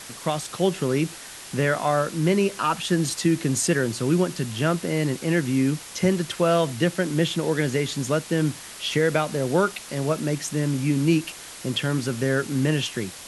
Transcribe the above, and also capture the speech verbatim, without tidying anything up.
Cross-culturally, there are many options to consider. And so we want to jump in and interview ten to twelve different mission organizations, let them share about their work and what makes them unique in terms of their ministry.